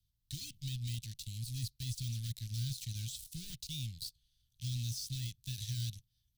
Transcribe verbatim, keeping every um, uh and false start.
good mid-major teams, at least based on the record last year. There's four teams on this slate that had